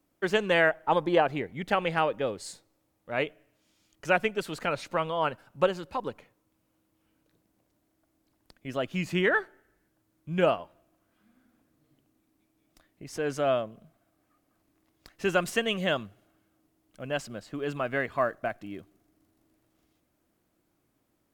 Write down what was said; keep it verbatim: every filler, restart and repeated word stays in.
in there, I'm going to be out here. You tell me how it goes, right? Because I think this was kind of sprung on, but it's public. He's like, he's here? No. He says, um, he says, I'm sending him, Onesimus, who is my very heart, back to you.